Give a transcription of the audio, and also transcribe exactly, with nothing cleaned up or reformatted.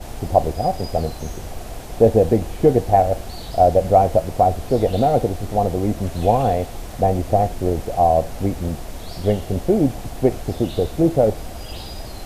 to public health in some instances. There's a big sugar tariff uh, that drives up the price of sugar in America. This is one of the reasons why manufacturers of sweetened drinks and foods switch to fructose glucose